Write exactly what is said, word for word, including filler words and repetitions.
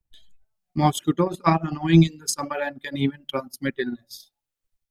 Mosquitoes are annoying in the summer and can even transmit illness.